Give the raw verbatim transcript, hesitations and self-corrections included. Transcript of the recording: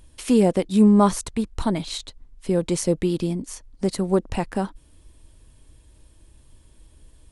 fear that you must be punished for your disobedience, little woodpecker.